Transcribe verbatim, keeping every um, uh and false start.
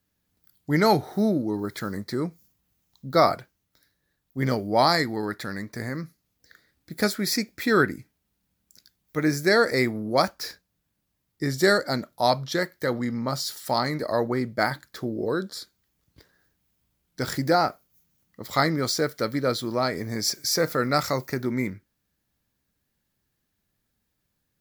We know who we're returning to, God. We know why we're returning to Him, because we seek purity. But is there a what? Is there an object that we must find our way back towards? The Chida of Chaim Yosef David Azulai in his Sefer Nachal Kedumim